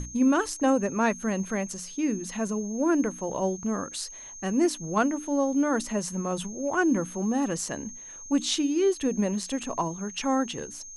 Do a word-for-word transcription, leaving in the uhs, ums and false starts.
You must know that my friend Francis Hughes has a wonderful old nurse, and this wonderful old nurse has the most wonderful medicine, which she used to administer to all her charges.